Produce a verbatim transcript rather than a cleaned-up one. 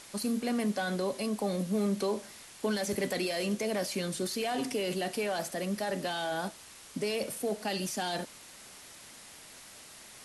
implementando en conjunto con la Secretaría de Integración Social, que es la que va a estar encargada de focalizar